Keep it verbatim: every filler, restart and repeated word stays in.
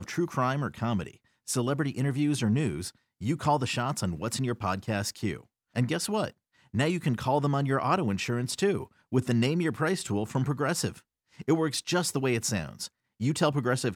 True crime or comedy, celebrity interviews or news, you call the shots on what's in your podcast queue. And guess what? Now you can call them on your auto insurance too, with the Name Your Price tool from Progressive. It works just the way it sounds. You tell Progressive